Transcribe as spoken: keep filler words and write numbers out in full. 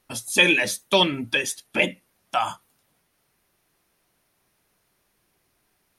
ennast sellest tundest petta.